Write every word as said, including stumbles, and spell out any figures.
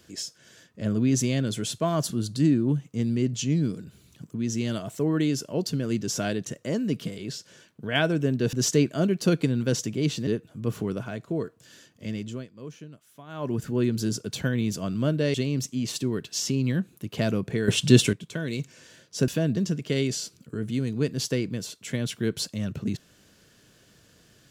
and Louisiana's response was due in mid-June. Louisiana authorities ultimately decided to end the case rather than def- the state undertook an investigation of it before the High Court. In a joint motion filed with Williams's attorneys on Monday, James E. Stewart Senior, the Caddo Parish District Attorney, said defendant into the case, reviewing witness statements, transcripts, and police.